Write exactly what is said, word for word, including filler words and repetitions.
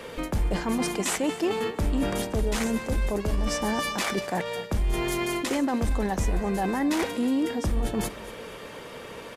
Dejamos que seque y posteriormente volvemos a aplicar. Bien, vamos con la segunda mano y hacemos un